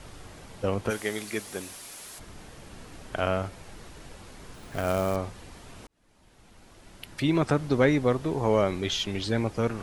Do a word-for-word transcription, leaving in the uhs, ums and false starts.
ده موتور جميل جدا. اه اه في مطار دبي برضو، هو مش مش زي مطار